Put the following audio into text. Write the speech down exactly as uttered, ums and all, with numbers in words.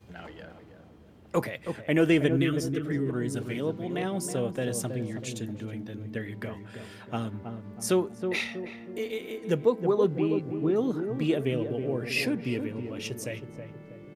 Now, yeah, yeah. Okay. Okay. I know they've announced that the pre-order is available now, so if that is something you're interested in doing, then there you go. Um, so, so i i the book will be will be available, or should be available, I should say,